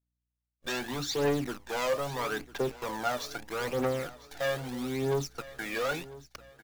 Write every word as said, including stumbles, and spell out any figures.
Did you say the garden that it took the master gardener ten years to create?